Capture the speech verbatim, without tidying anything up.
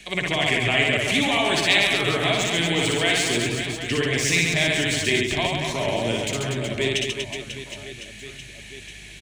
eleven o'clock at night, a few hours after her husband was arrested during a Saint Patrick's Day pub crawl that turned a bit